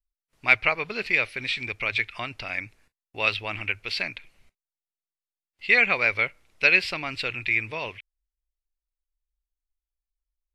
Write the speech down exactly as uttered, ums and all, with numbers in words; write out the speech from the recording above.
My probability of finishing the project on time was one hundred percent. Here, however, there is some uncertainty involved.